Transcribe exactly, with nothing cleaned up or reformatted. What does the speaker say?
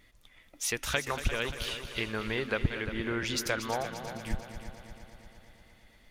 Cette règle empirique est nommée d'après le biologiste allemand du